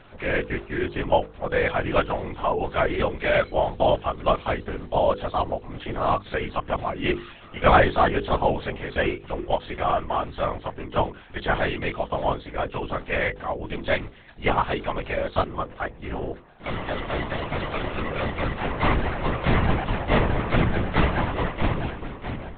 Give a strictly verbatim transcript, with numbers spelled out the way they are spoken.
嘅粵語節目，我哋喺呢個鐘頭計用嘅廣播頻率係短波七三六五千赫四十一米。而家係三月七號星期四，中國時間晚上十點鐘，亦即係美國東岸時間早上嘅九點正。以下係今日嘅新聞提要。